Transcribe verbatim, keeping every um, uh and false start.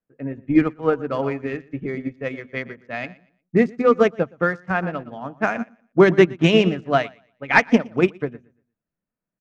and as beautiful as it always is to hear you say your favorite saying, this feels like the first time in a long time where the game is like, like I can't wait for this.